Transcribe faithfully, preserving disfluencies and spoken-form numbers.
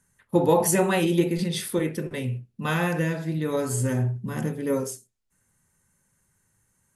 Robox é uma ilha que a gente foi também. Maravilhosa, maravilhosa.